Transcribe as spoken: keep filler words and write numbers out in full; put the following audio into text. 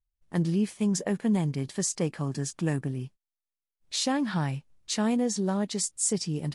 and leave things open-ended for stakeholders globally. Shanghai, China's largest city and